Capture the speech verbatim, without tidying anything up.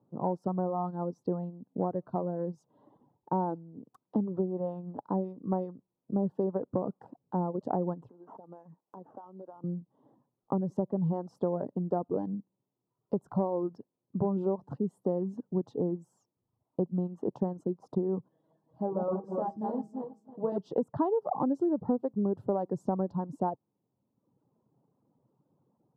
all summer long I was doing watercolors um, and reading. I my my favorite book, uh, which I went through this summer, I found it on on a secondhand store in Dublin. It's called Bonjour Tristesse, which is, it means, it translates to Hello Sadness, which is kind of honestly the perfect mood for like a summertime sad